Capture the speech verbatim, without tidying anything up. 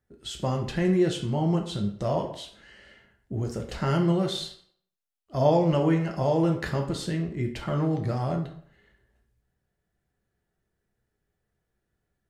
spontaneous moments and thoughts with a timeless, all-knowing, all-encompassing, eternal God?